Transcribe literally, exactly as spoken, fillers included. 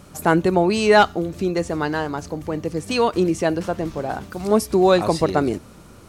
Bastante movida, un fin de semana además con puente festivo, iniciando esta temporada. ¿Cómo estuvo el Así comportamiento? Es.